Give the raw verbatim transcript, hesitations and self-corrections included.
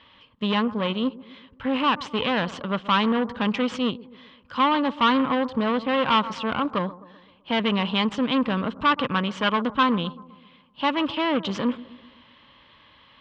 The young lady, perhaps the heiress of a fine old country seat, calling a fine old military officer uncle, having a handsome income of pocket money settled upon me, having carriages and